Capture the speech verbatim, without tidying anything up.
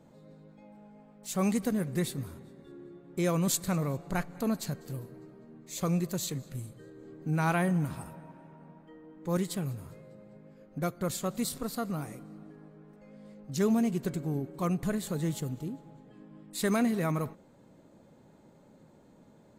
संगीत निर्देशना ए अनुष्ठानर प्राक्तन छात्र संगीत शिल्पी नारायण नाहा, परिचालना डॉक्टर सतीश प्रसाद नायक। जो माने गीतटी को कंठरे सजाइछंती से माने हेले हमर